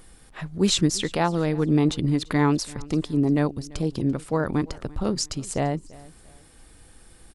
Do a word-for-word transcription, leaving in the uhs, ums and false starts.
I wish Mister Galloway would mention his grounds for thinking the note was taken before it went to the post, he said.